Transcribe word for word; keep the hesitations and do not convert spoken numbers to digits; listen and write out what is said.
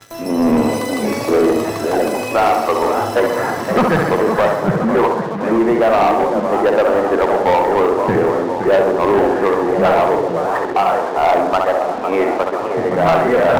Mi regalavo immediatamente dopo poco, mi piace un lungo, mi regalavo ai magazzinieri, facevo i regali.